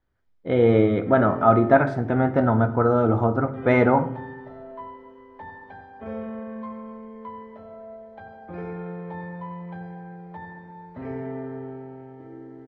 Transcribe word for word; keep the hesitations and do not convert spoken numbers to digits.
Eh, bueno, ahorita recientemente no me acuerdo de los otros, pero